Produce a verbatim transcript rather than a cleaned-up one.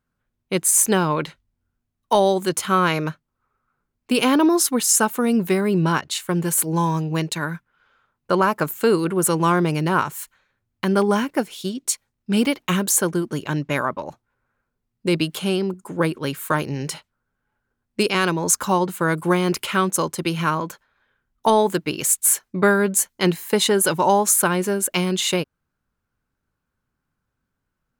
It snowed. All the time. The animals were suffering very much from this long winter. The lack of food was alarming enough, and the lack of heat made it absolutely unbearable. They became greatly frightened. The animals called for a grand council to be held. All the beasts, birds, and fishes of all sizes and shapes